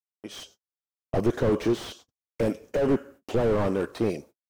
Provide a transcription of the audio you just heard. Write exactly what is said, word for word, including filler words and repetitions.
of the coaches and every player on their team.